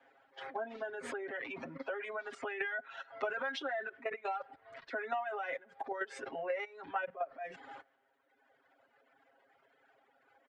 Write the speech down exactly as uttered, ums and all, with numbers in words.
twenty minutes later, even thirty minutes later. But eventually I ended up getting up, turning on my light, and of course laying my butt back